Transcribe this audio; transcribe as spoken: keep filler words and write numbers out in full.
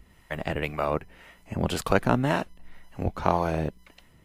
in editing mode. And we'll just click on that, and we'll call it